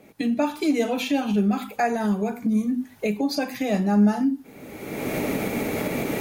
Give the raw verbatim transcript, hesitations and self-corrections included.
Une partie des recherches de Marc-Alain Waknin est consacrée à Naaman.